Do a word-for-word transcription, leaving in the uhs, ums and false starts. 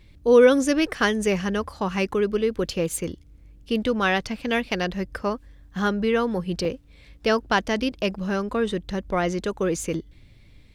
ঔৰংজেবে খান জেহানক সহায় কৰিবলৈ পঠিয়াইছিল, কিন্তু মাৰাঠা সেনাৰ সেনাধ্যক্ষ হাম্বিৰাও মোহিতে তেওঁক পাটাদিত এক ভয়ংকৰ যুদ্ধত পৰাজিত কৰিছিল।